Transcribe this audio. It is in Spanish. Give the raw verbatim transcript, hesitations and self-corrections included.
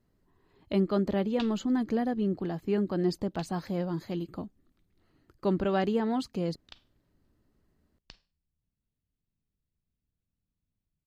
encontraríamos una clara vinculación con este pasaje evangélico. Comprobaríamos que es